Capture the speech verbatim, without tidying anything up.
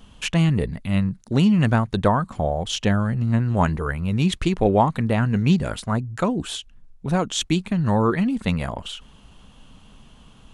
standing and leaning about the dark hall, staring and wondering, and these people walking down to meet us like ghosts, without speaking or anything else.